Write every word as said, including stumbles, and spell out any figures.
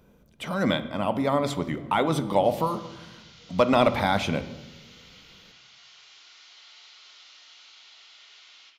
Tournament, and I'll be honest with you, I was a golfer, but not a passionate.